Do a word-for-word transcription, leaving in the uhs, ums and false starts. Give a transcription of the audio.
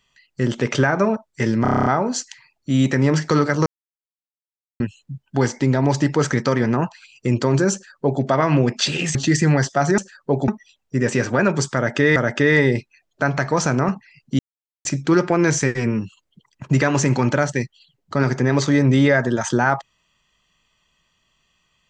el teclado, el mouse y teníamos que colocarlo, pues digamos tipo escritorio, ¿no? Entonces ocupaba muchísimo, muchísimo espacio ocup- y decías, bueno, pues ¿para qué, para qué tanta cosa, ¿no? Y si tú lo pones en, digamos, en contraste con lo que tenemos hoy en día de las laptops,